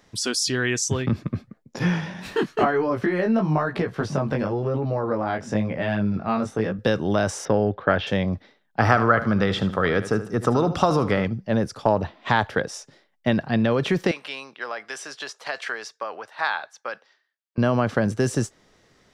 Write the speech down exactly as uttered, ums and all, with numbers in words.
so seriously. All right, well, if you're in the market for something a little more relaxing and honestly a bit less soul crushing, I have a recommendation for you. It's a, it's a little puzzle game, and it's called Hatris. And I know what you're thinking. You're like, this is just Tetris, but with hats. But no, my friends, this is